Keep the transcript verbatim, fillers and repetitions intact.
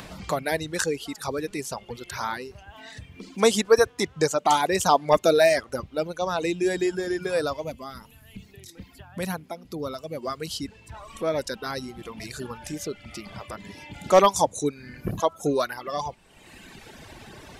ก่อนหน้านี้ไม่เคยคิดครับว่าจะติดสองคนสุดท้ายไม่คิดว่าจะติดเดอะสตาร์ได้ซ้ำครับตอนแรกแต่แล้วมันก็มาเรื่อยๆเรื่อยๆเรื่อยๆเราก็แบบว่าไม่ทันตั้งตัวแล้วก็แบบว่าไม่คิดว่าเราจะได้ยืนอยู่ตรงนี้คือมันที่สุดจริงๆครับตอนนี้ก็ต้องขอบคุณครอบครัวนะครับแล้วก็ขอบ